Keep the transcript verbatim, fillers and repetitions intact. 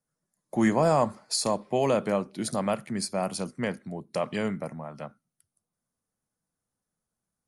Kui vaja, saab poole pealt üsna märkimisväärselt meelt muuta ja ümber mõelda.